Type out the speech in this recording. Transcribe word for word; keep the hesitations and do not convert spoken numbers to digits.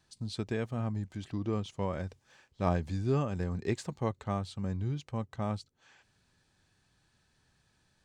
Så derfor har vi besluttet os for at lege videre og lave en ekstra podcast, som er en nyhedspodcast,